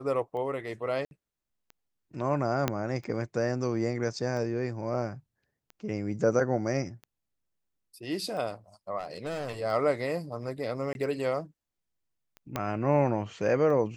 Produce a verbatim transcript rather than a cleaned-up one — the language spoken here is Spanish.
de los pobres que hay por ahí. No, nada, man, es que me está yendo bien, gracias a Dios, y joda, que invítate a comer. Sí, ya, la vaina, y habla qué, ¿dónde, qué- dónde me quieres llevar? Mano, no sé, pero